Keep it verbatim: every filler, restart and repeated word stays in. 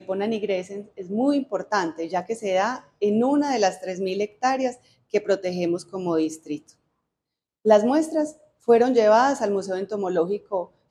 ponen igresen es muy importante, ya que se da en una de las tres mil hectáreas que protegemos como distrito. Las muestras fueron llevadas al Museo Entomológico